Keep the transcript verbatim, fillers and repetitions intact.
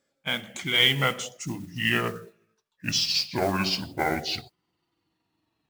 and claimed to hear his stories about them.